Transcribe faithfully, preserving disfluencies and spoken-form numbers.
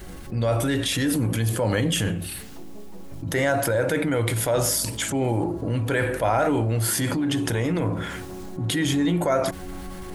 No atletismo, principalmente, tem atleta que, meu, que faz, tipo, um preparo, um ciclo de treino que gira em quatro